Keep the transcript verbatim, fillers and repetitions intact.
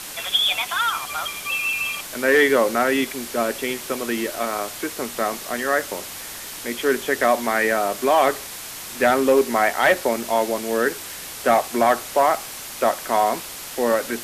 And there you go. Now you can uh, change some of the uh, system sounds on your iPhone. Make sure to check out my uh, blog. Download my iPhone, all one word, dot blogspot dot com for this